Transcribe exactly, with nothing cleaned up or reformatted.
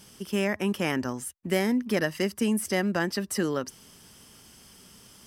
care and candles. Then get a fifteen stem bunch of tulips.